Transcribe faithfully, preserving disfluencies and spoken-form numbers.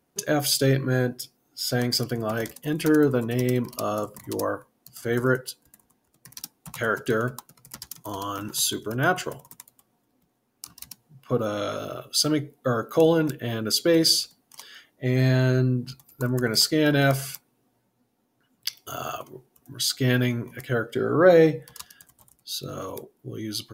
F statement saying something like, enter the name of your favorite character on Supernatural. Put a semi or a colon and a space, and then we're going to scan F. Uh, we're scanning a character array, so we'll use a